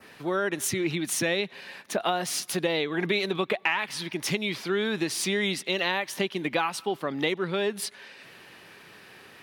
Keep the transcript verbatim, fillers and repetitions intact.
word and see what he would say to us today. We're going to be in the book of Acts as we continue through this series in Acts, taking the gospel from neighborhoods